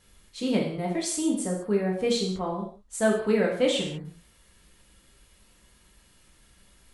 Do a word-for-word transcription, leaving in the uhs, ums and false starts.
She had never seen so queer a fishing pole, so queer a fisherman.